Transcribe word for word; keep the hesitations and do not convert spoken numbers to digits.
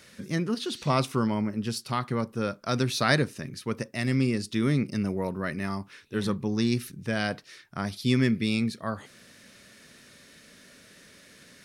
And let's just pause for a moment and just talk about the other side of things, what the enemy is doing in the world right now. There's a belief that uh, human beings are